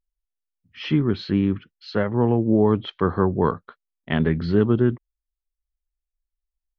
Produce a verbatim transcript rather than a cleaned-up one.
She received several awards for her work and exhibited